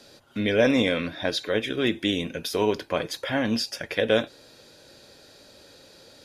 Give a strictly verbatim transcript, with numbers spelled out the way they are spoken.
Millennium has gradually been absorbed by its parent Takeda.